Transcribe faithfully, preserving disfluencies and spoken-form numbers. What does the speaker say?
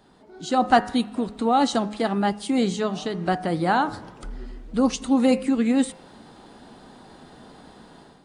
Jean-Patrick Courtois, Jean-Pierre Mathieu et Georgette Bataillard. Donc je trouvais curieux